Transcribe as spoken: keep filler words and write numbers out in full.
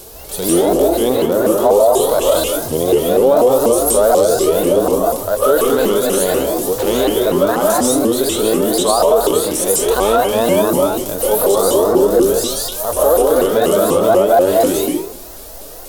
Our first commitment